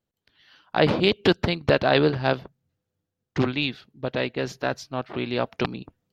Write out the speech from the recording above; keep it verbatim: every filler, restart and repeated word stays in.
I hate to think that I will have to leave, but I guess that's not really up to me.